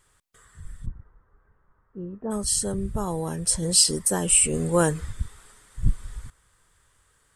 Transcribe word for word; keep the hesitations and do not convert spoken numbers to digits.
一到申报完成时再询问